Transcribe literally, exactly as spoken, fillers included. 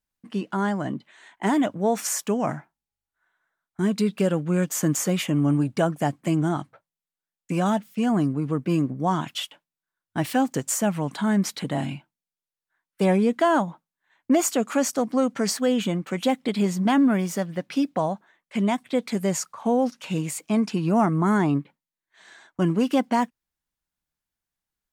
Monkey Island and at Wolf's store. I did get a weird sensation when we dug that thing up. The odd feeling we were being watched. I felt it several times today. There you go. Mister Crystal Blue Persuasion projected his memories of the people connected to this cold case into your mind. When we get back